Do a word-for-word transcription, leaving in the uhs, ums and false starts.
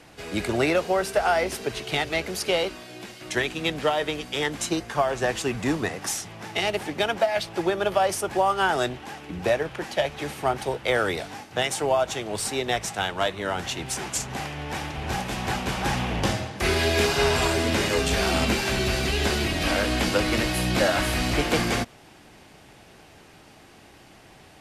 You can lead a horse to ice, but you can't make him skate. Drinking and driving antique cars actually do mix. And if you're going to bash the women of Islip Long Island, you better protect your frontal area. Thanks for watching. We'll see you next time right here on Cheap Seats. Good job. All right, looking at stuff.